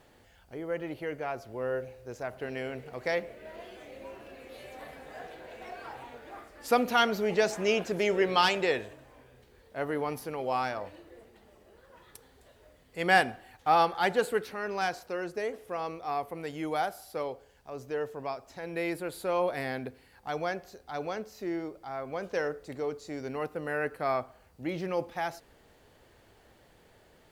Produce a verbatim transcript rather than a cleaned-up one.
Are you ready to hear God's word this afternoon? Okay? Sometimes we just need to be reminded every once in a while. Amen. Um, I just returned last Thursday from uh, from the U S, so I was there for about ten days or so, and I went I went to I went there to go to the North America Regional Pastor